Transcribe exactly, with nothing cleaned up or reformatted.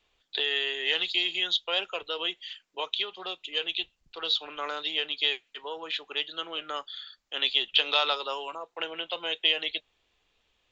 ਤੇ ਯਾਨੀ ਕਿ ਇਹੀ ਇੰਸਪਾਇਰ ਕਰਦਾ ਬਾਈ। ਬਾਕੀ ਉਹ ਥੋੜਾ ਯਾਨੀ ਕਿ ਥੋੜੇ ਸੁਣਨ ਵਾਲਿਆਂ ਦੀ ਯਾਨੀ ਕਿ ਬਹੁਤ ਬਹੁਤ ਸ਼ੁਕਰੀਆ ਜਿਹਨਾਂ ਨੂੰ ਇੰਨਾ ਯਾਨੀ ਕਿ ਚੰਗਾ ਲੱਗਦਾ ਉਹ ਹਨਾ। ਆਪਣੇ ਵੱਲੋਂ ਤਾਂ ਮੈਂ ਇੱਕ ਯਾਨੀ ਕਿ